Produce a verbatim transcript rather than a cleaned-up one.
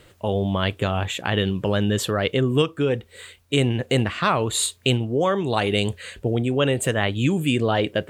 oh my gosh, I didn't blend this right. It looked good in in the house in warm lighting, but when you went into that U V light that